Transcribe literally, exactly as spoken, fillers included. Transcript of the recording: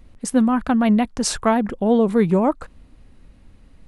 Is the mark on my neck described all over York?